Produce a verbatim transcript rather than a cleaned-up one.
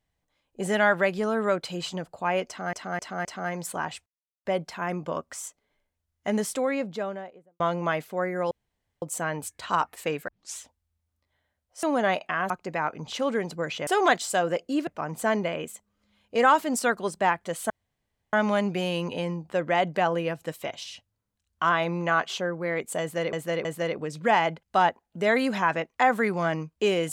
is in our regular rotation of quiet time, time, time, time slash bedtime books. And the story of Jonah is among my four-year-old son's top favorites. So when I asked about in children's worship, so much so that even on Sundays, it often circles back to someone being in the red belly of the fish. I'm not sure where it says that it was that it was that it was red, but there you have it. Everyone is